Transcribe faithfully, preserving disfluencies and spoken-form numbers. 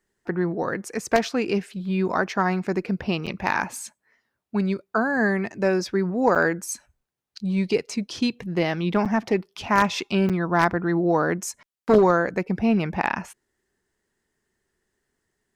rewards, especially if you are trying for the companion pass. When you earn those rewards, you get to keep them. You don't have to cash in your rapid rewards for the companion pass.